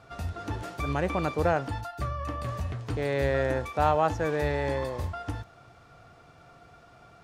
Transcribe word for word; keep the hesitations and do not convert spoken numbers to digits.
El marisco natural, que está a base de